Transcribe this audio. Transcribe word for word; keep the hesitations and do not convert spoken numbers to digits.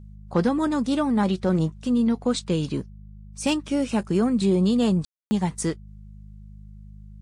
子供の議論なりと日記に残している。せんきゅうひゃくよんじゅうにねんじゅうにがつ。